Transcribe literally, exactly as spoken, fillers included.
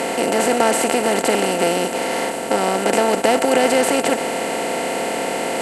जैसे मासी के घर चली गई, आ, मतलब होता है पूरा जैसे ही छुट्टी